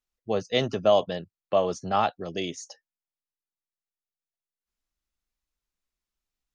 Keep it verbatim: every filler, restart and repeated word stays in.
was in development but was not released.